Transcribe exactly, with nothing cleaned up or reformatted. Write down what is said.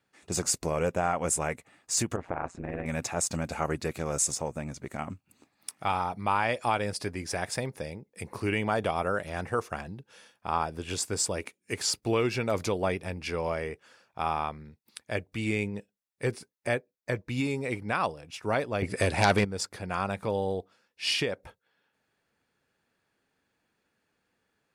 just exploded that was like super fascinating and a testament to how ridiculous this whole thing has become. Uh, my audience did the exact same thing, including my daughter and her friend. Uh, there's just this like explosion of delight and joy, um, at being, it's at, at being acknowledged, right? Like at having this canonical ship